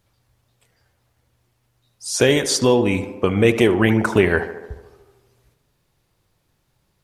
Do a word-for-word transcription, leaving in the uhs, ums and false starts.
Say it slowly, but make it ring clear.